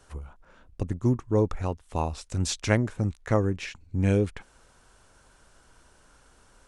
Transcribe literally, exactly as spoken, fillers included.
but the good rope held fast, and strength and courage nerved